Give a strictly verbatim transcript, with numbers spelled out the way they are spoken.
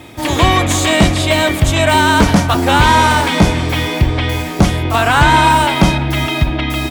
Лучше, чем вчера, пока пора